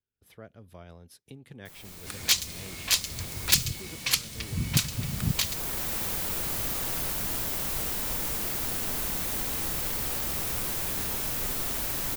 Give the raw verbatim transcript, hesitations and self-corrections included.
threat of violence in connection with an